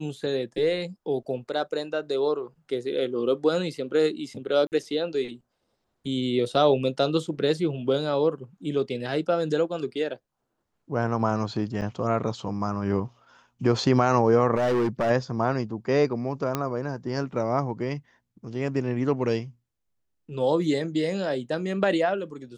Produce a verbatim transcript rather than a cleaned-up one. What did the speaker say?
un C D T o compra prendas de oro, que el oro es bueno y siempre, y siempre va creciendo y, y, o sea, aumentando su precio es un buen ahorro y lo tienes ahí para venderlo cuando quieras. Bueno, mano, sí, tienes toda la razón, mano. Yo, yo sí, mano, voy a ahorrar y voy para eso, mano. ¿Y tú qué? ¿Cómo te dan las vainas? ¿Tienes el trabajo, qué? ¿No tienes dinerito por ahí? No, bien, bien, ahí también variable, porque tú